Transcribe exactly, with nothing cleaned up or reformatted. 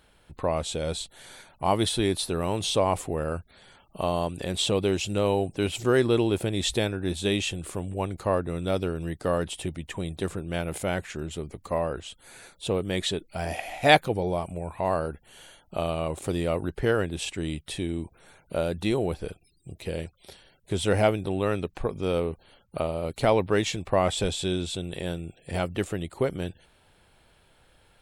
process. Obviously, it's their own software, um, and so there's no, there's very little, if any, standardization from one car to another in regards to between different manufacturers of the cars. So it makes it a heck of a lot more hard uh, for the uh, repair industry to uh, deal with it. Okay, because they're having to learn the pro- the uh, calibration processes and and have different equipment.